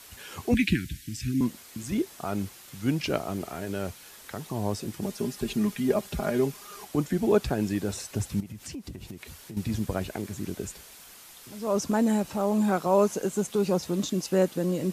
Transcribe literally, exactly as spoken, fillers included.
Umgekehrt, was haben Sie an Wünsche an eine Krankenhausinformationstechnologieabteilung und wie beurteilen Sie, dass, dass die Medizintechnik in diesem Bereich angesiedelt ist? Also aus meiner Erfahrung heraus ist es durchaus wünschenswert, wenn die